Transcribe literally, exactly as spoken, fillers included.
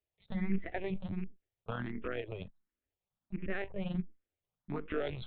experience everything. Learning greatly. Exactly. What drugs